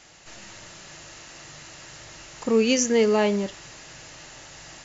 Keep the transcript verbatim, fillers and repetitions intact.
круизный лайнер